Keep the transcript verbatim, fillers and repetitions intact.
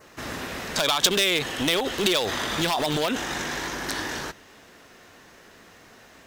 Thời báo chấm D nếu điều như họ mong muốn.